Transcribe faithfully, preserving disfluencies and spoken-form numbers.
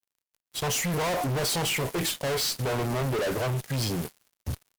S'ensuivra une ascension express dans le monde de la grande cuisine.